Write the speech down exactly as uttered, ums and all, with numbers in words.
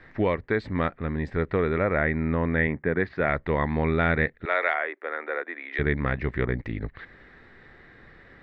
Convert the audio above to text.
Fuertes, ma l'amministratore della RAI non è interessato a mollare la RAI per andare a dirigere il Maggio fiorentino.